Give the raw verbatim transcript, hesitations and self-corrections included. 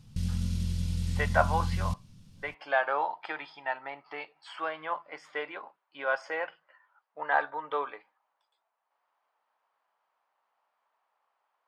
Zeta Bosio declaró que originalmente Sueño Estéreo iba a ser un álbum doble.